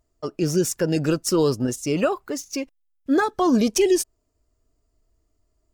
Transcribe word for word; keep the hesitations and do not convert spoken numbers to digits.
изысканной грациозности и легкости, на пол летели